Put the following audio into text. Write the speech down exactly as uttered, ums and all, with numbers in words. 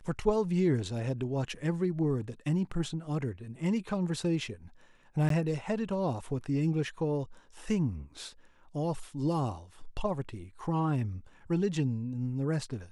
For twelve years I had to watch every word that any person uttered in any conversation, and I had to head it off what the English call things, off love, poverty, crime, religion, and the rest of it.